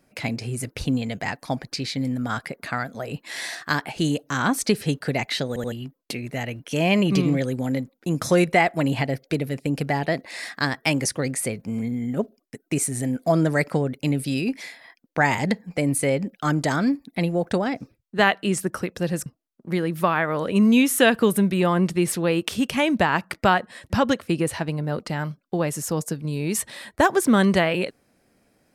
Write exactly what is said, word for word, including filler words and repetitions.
came to his opinion about competition in the market currently. Uh, he asked if he could actually do that again. He didn't mm. really want to include that when he had a bit of a think about it. Uh, Angus Grigg said, nope, this is an on-the-record interview. Brad then said, I'm done, and he walked away. That is the clip that has really viral in news circles and beyond this week. He came back, but public figures having a meltdown, always a source of news. That was Monday.